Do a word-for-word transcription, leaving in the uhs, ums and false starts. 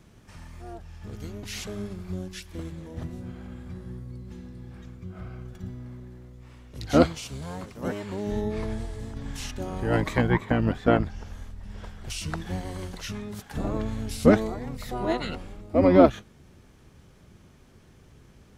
but there's so much they hold. Huh? You're on the camera, son. What? Sweaty. Oh my gosh.